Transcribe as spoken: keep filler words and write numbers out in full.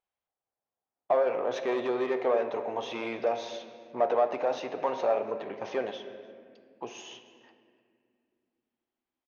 A ver, es que yo diría que va dentro, como si das matemáticas y te pones a dar multiplicaciones. Pues